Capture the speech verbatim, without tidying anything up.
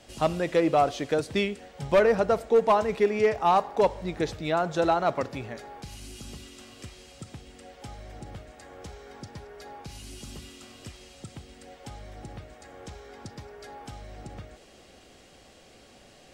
हमने कई बार शिकस्त दी। बड़े हदफ को पाने के लिए आपको अपनी कश्तियां जलाना पड़ती हैं।